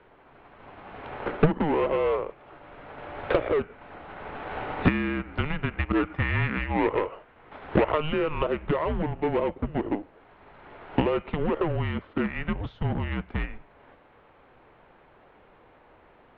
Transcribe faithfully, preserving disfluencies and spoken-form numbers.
wuxuu ahaa axad dunida dhibaateeyey ayuu ahaa waxaan leenahay gacan walbaba ha ku baxo laakiin waxa weeye faa'iido u soo hoyatay